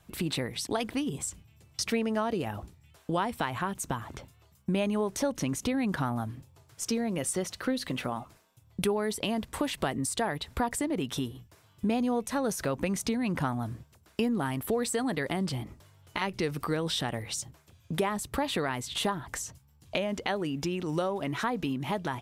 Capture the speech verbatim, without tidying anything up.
Features like these: streaming audio, Wi-Fi hotspot, manual tilting steering column, steering assist cruise control, doors and push-button start proximity key, manual telescoping steering column, inline four-cylinder engine, active grille shutters, gas pressurized shocks, and L E D low and high beam headlights.